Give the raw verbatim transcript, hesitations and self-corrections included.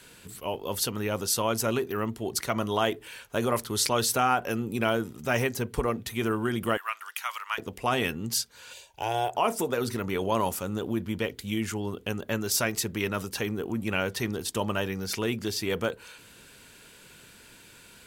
of, of some of the other sides. They let their imports come in late. They got off to a slow start, and you know they had to put on together a really great run to recover to make the play-ins. Uh, I thought that was going to be a one-off and that we'd be back to usual, and and the Saints would be another team that would, you know, a team that's dominating this league this year. But